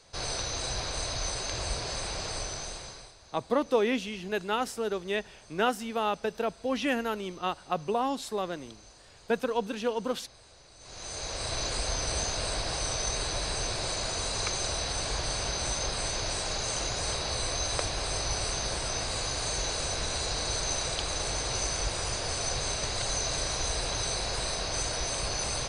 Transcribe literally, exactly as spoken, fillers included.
A proto Ježíš hned následovně nazývá Petra požehnaným a, a blahoslaveným. Petr obdržel obrovský